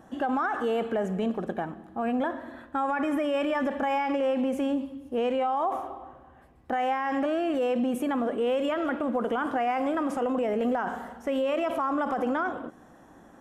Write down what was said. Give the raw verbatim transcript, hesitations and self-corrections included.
comma a plus b ன்னு கொடுத்துட்டாங்க ஓகேங்களா now what is the area of the triangle A B C area of triangle A B C நம்ம ஏரியான்னு மட்டும் போட்டுக்கலாம் triangle நம்ம சொல்ல முடியாது இல்லைங்களா so area formula பாத்தீங்கன்னா